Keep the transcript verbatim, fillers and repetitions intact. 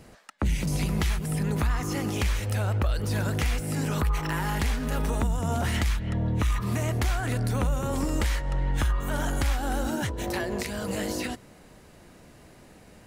신경 쓴 화장이 더 번져갈수록 아름다워 내버려둬 oh, oh, 단정한 셔